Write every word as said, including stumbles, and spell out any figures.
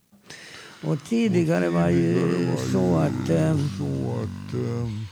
Och tidigare var ju så att... Så att